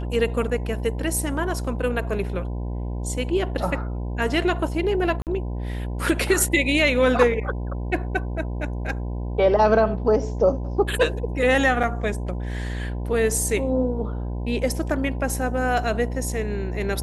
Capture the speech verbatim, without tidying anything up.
y recordé que hace tres semanas compré una coliflor. Seguía perfecta. Ah. Ayer la cociné y me la comí, porque seguía igual de bien. ¿Qué le habrán puesto? ¿Qué le habrán puesto? Pues sí. Uh. Y esto también pasaba a veces en, en Australia.